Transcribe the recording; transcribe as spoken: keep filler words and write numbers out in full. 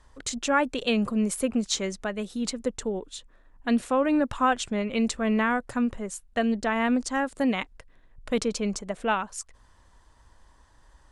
To dry the ink on the signatures by the heat of the torch, unfolding the parchment into a narrower compass than the diameter of the neck, put it into the flask.